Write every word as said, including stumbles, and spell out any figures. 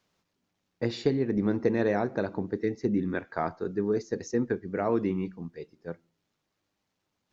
È scegliere di mantenere alta la competenza ed il mercato, devo essere sempre più bravo dei miei competitor.